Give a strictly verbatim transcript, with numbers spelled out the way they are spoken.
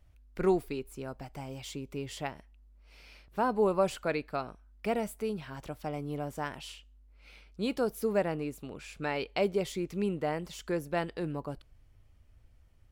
Prófécia beteljesítése. Fából vaskarika, keresztény hátrafele nyilazás. Nyitott szuverenizmus, mely egyesít mindent, s közben önmagat